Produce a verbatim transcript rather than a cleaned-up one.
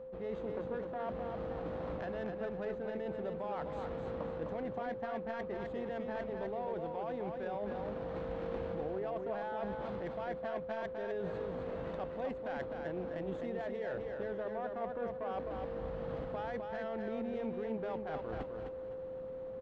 For first stop, and then placing them into the box. The twenty-five pound pack that you see them packing below is a volume fill. Well, we also have a five pound pack that is a place pack, and, and you see that here. Here's our Markov first prop, five pound medium green bell pepper.